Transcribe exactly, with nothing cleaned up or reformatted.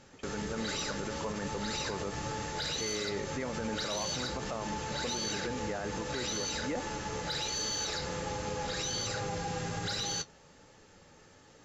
Muchos de mis amigos cuando les comento mis cosas, eh, digamos en el trabajo me pasaba mucho cuando yo les vendía algo que yo hacía.